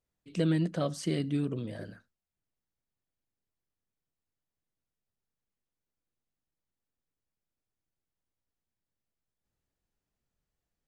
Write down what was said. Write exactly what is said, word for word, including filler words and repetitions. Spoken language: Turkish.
Beklemeni tavsiye ediyorum yani.